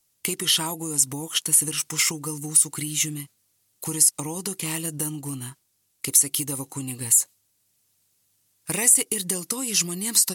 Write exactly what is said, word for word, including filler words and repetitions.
kaip išaugo jos bokštas virš pušų galvų su kryžiumi, kuris rodo kelią danguna, kaip sakydavo kunigas. Rasi ir dėl to jį žmonėms